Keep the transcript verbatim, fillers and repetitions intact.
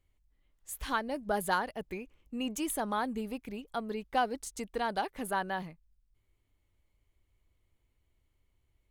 ਸਥਾਨਕ ਬਾਜ਼ਾਰ ਅਤੇ ਨਿੱਜੀ ਸਮਾਨ ਦੀ ਵਿਕਰੀ ਅਮਰੀਕਾ ਵਿੱਚ ਚਿੱਤਰਾਂ ਦਾ ਖਜ਼ਾਨਾ ਹੈ।